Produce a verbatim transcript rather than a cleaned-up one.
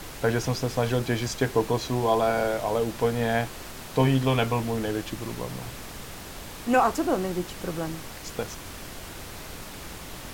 takže jsem se snažil těžit z těch kokosů, ale, ale úplně to jídlo nebyl můj největší problém. No, no a co byl největší problém? Stres.